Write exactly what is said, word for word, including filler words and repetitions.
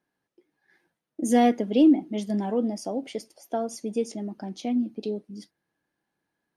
За это время международное сообщество стало свидетелем окончания периода диспутов.